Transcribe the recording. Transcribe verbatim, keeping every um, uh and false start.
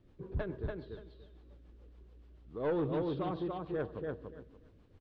repentance. Those who sought it carefully